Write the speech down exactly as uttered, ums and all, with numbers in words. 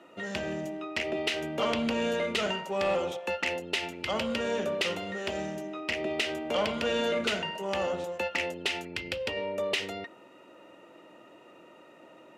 Amen, God was. Amen, amen. Amen, God was.